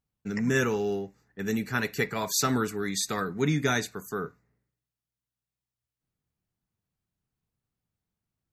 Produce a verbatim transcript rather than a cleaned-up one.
in the middle, and then you kind of kick off. Summer's where you start. What do you guys prefer?